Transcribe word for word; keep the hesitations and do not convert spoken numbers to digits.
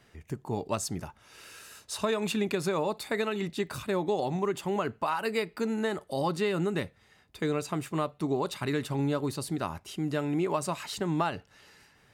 듣고 왔습니다. 서영실님께서요. 퇴근을 일찍 하려고 업무를 정말 빠르게 끝낸 어제였는데 퇴근을 삼십 분 앞두고 자리를 정리하고 있었습니다. 팀장님이 와서 하시는 말